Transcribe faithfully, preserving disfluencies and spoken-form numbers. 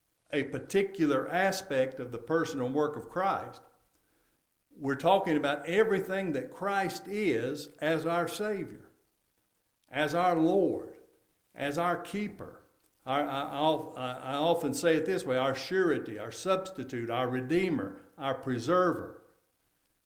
a particular aspect of the person and work of Christ. We're talking about everything that Christ is as our Savior, as our Lord, as our keeper. Our, I, I often say it this way, our surety, our substitute, our redeemer, our preserver.